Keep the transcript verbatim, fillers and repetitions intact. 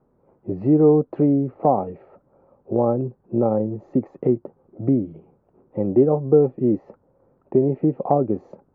zero three five one nine six eight B, and date of birth is twenty-fifth August